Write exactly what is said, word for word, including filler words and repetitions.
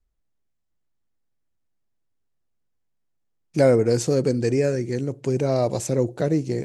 Claro, pero eso dependería de que él los pudiera pasar a buscar y que